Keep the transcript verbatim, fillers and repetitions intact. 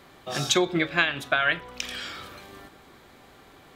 And talking of hands, Barry,